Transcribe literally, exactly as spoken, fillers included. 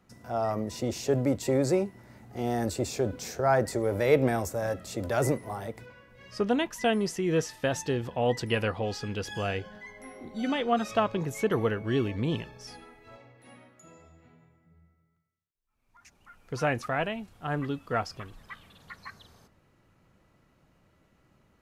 Um, she should be choosy, and she should try to evade males that she doesn't like. So the next time you see this festive, altogether wholesome display, you might want to stop and consider what it really means. For Science Friday, I'm Luke Groskin.